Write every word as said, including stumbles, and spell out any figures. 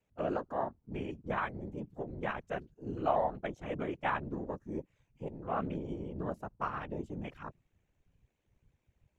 เออแล้วก็มีอีกอย่างนึงที่ผมอยากจะลองไปใช้บริการดูก็คือเห็นว่ามีนวดสปาด้วยใช่ไหมครับ